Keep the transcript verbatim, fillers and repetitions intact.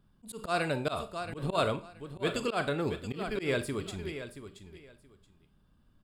కారణంగా బుధవారం వెతుకులాటను నిలిపివేయాల్సి వచ్చింది.